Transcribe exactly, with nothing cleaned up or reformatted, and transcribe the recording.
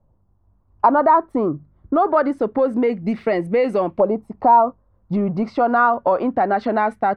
Another thing, nobody suppose make difference based on political, jurisdictional or international status.